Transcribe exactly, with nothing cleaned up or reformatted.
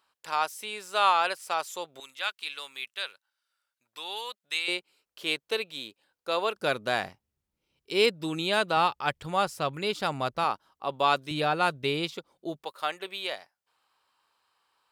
ठास्सी ज्हार सत्त सौ बुंजा किलोमीटर दो दे खेतर गी कवर करदा ऐ। एह् दुनिया दा अट्ठमां सभनें शा मता अबादी आह्‌ला देश उपखंड बी ऐ।